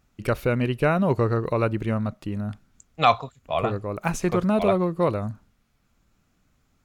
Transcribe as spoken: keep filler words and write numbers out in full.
Caffè americano o Coca-Cola di prima mattina? No, Coca-Cola. Coca-Cola. Ah, sei Coca-Cola. tornato alla Coca-Cola?